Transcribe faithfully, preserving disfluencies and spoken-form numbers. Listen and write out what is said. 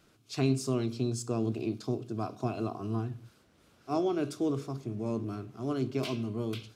Chainsaw and Kingsguard were getting talked about quite a lot online. I want to tour the fucking world, man. I want to get on the road.